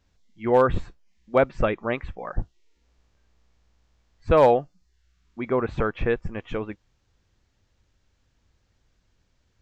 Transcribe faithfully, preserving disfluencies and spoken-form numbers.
your website ranks for. So we go to search hits and it shows